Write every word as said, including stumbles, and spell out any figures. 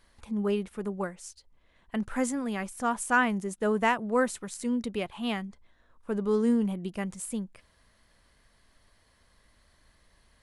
and waited for the worst, and presently I saw signs as though that worst were soon to be at hand, for the balloon had begun to sink.